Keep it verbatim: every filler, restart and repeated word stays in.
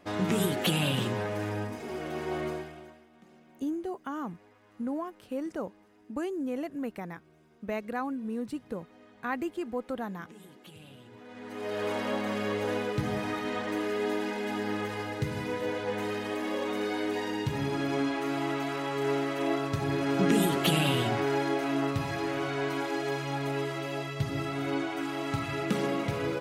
B-Game. ᱤᱧ ᱫᱚ ᱟᱢ ᱱᱚᱣᱟ ᱠᱷᱮᱞ ᱫᱚ ᱵᱟᱹᱧ ᱧᱮᱞᱮᱫ ᱢᱮ ᱠᱟᱱᱟ᱾ ᱵᱮᱠᱜᱨᱟᱣᱩᱱᱰ ᱢᱤᱭᱩᱡᱤᱠ ᱫᱚ ᱟᱹᱰᱤ ᱜᱮ ᱵᱚᱛᱚᱨᱟᱱᱟᱜ᱾